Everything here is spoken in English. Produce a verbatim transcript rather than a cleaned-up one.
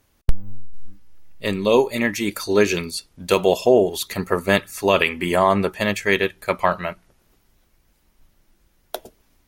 In low-energy collisions, double holes can prevent flooding beyond the penetrated compartment.